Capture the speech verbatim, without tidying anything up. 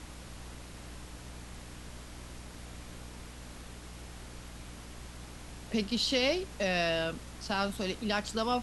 Peki şey, e, sen söyle, ilaçlama